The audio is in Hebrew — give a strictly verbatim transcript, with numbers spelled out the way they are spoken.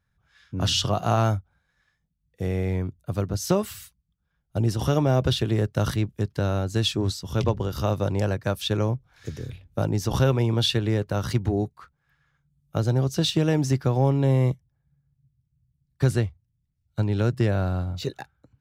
השראה, אבל בסוף, אני זוכר מאבא שלי את, אחי, את זה שהוא שוחה בבריכה ואני על הגב שלו, גדל. ואני זוכר מאמא שלי את החיבוק, אז אני רוצה שיהיה להם זיכרון אה, כזה. אני לא יודע... של...